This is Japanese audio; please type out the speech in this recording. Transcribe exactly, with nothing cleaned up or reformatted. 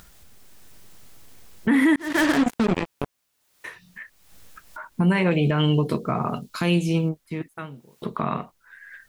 花より団子とか、怪人じゅうさん号とか、